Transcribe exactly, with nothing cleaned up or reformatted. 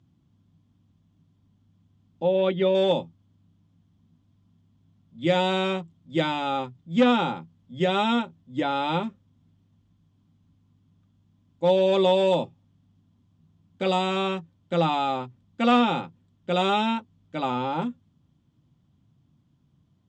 อยยายายายายากลกลากลากล้ากลากลา